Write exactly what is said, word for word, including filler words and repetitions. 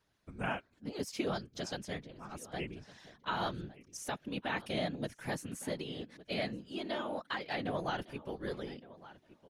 than that. I think it was two on just Uncertainty Lost, but um, sucked me back in with Crescent City. And, you know, I, I know a lot of people really